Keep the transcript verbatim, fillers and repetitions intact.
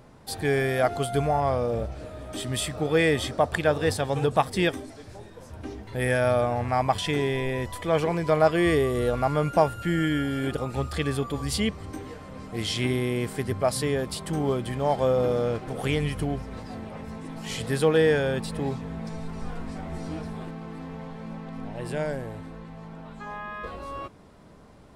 Parce qu'à cause de moi, euh, je me suis couré, j'ai pas pris l'adresse avant de partir. Et euh, on a marché toute la journée dans la rue et on n'a même pas pu rencontrer les autodisciples. Et j'ai fait déplacer euh, Titou euh, du Nord euh, pour rien du tout. Je suis désolé, euh, Titou. Raisin.